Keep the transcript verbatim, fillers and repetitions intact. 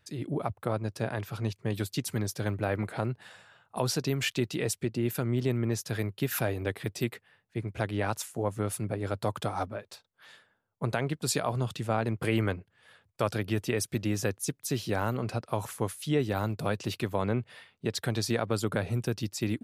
E U-Abgeordnete einfach nicht mehr Justizministerin bleiben kann. Außerdem steht die S P D-Familienministerin Giffey in der Kritik wegen Plagiatsvorwürfen bei ihrer Doktorarbeit. Und dann gibt es ja auch noch die Wahl in Bremen. Dort regiert die S P D seit siebzig Jahren und hat auch vor vier Jahren deutlich gewonnen. Jetzt könnte sie aber sogar hinter die C D